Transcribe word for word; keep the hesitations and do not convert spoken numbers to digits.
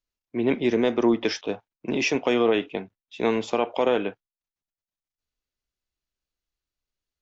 Минем иремә бер уй төште: ни өчен кайгыра икән, син аны сорап кара әле.